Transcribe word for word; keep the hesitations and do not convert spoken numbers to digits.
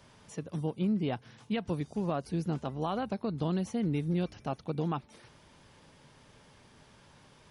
во Индија ја повикуваат сојузната влада, тако донесе нивниот татко дома.